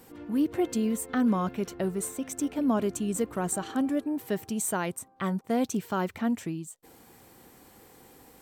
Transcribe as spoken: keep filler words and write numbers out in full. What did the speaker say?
We produce and market over sixty commodities across one hundred fifty sites and thirty-five countries.